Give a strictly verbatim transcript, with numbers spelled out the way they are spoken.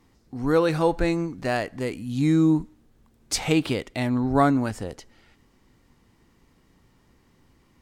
really hoping that, that you take it and run with it.